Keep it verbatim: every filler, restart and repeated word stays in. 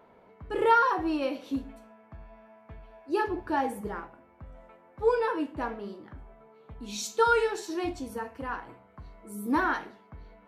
Pravi je hit! Jabuka je zdrava, puna vitamina. I što još reći za kraj? Znaj,